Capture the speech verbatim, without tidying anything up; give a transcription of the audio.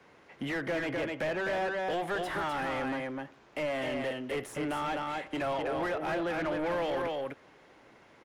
you're going to get, get better, better at over time, time and, and it's, it's not, not, you know, you know I live I in a live world, in a world